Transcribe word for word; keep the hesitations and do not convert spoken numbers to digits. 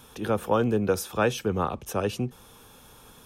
ihrer Freundin das Freischwimmerabzeichen.